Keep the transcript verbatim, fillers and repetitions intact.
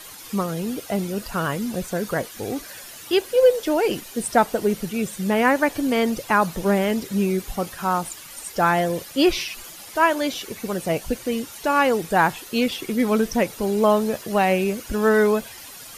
mind and your time. We're so grateful. If you enjoy the stuff that we produce, may I recommend our brand new podcast, Style-ish. Stylish, if you want to say it quickly. Style-ish, if you want to take the long way through.